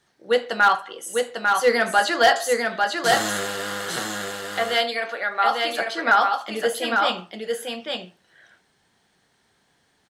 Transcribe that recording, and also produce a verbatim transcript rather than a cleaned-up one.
with the mouthpiece. With the mouthpiece. So you're gonna buzz your lips. So you're gonna buzz your lips, and then you're gonna put your mouthpiece up to your mouth and do the same thing. And do the same thing.